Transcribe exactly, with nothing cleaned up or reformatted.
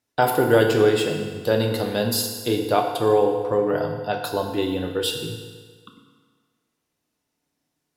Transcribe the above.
After graduation, Denning commenced a doctoral program at Columbia University.